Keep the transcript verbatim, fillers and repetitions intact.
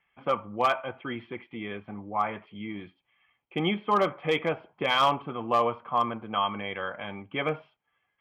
of what a three sixty is and why it's used, can you sort of take us down to the lowest common denominator and give us